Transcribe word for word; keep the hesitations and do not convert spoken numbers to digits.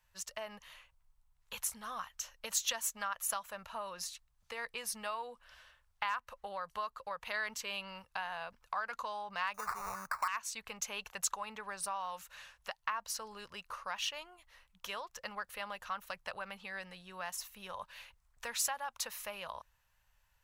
and it's not. It's just not self-imposed. There is no app or book or parenting uh, article, magazine, class you can take that's going to resolve the absolutely crushing guilt and work-family conflict that women here in the U S feel. They're set up to fail.